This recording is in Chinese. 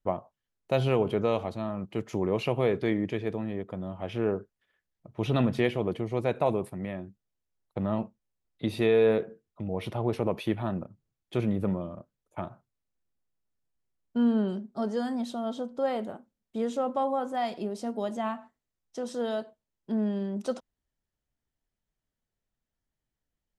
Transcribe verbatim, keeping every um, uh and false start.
吧？但是我觉得好像就主流社会对于这些东西可能还是不是那么接受的，就是说在道德层面，可能一些模式它会受到批判的，就是你怎么看？嗯，我觉得你说的是对的。比如说，包括在有些国家，就是嗯，就